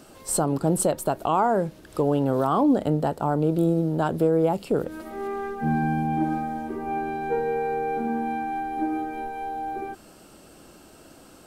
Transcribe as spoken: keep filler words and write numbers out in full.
some concepts that are going around and that are maybe not very accurate.